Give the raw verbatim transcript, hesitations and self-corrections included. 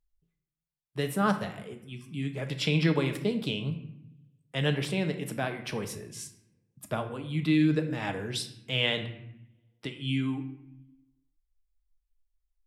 It's not that. You, you have to change your way of thinking and understand that it's about your choices. It's about what you do that matters, and that you